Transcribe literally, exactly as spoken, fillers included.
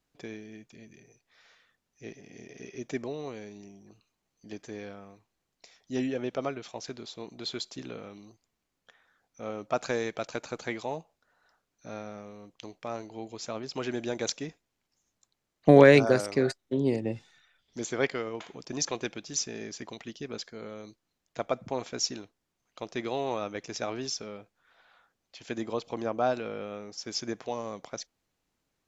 était, était- était- était bon. Et il, il était, euh, il y a eu- il y avait pas mal de Français de, son- de ce style, euh, euh, pas très, pas très très très grand, euh, donc pas un gros gros service. Moi j'aimais bien Gasquet, Ouais, euh, Gasquet aussi, elle est. mais c'est vrai qu'au au tennis quand t'es petit c'est c'est compliqué parce que t'as pas de point facile. Quand t'es grand avec les services, euh, tu fais des grosses premières balles, euh, c'est c'est des points presque.